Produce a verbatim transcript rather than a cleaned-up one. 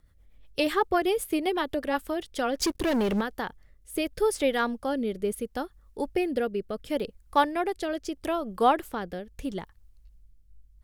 ଏହାପରେ ସିନେମାଟୋଗ୍ରାଫର ଚଳଚ୍ଚିତ୍ର ନିର୍ମାତା ସେଥୁ ଶ୍ରୀରାମଙ୍କ ନିର୍ଦ୍ଦେଶିତ 'ଉପେନ୍ଦ୍ର' ବିପକ୍ଷରେ କନ୍ନଡ଼ ଚଳଚ୍ଚିତ୍ର 'ଗଡ଼ଫାଦର' ଥିଲା ।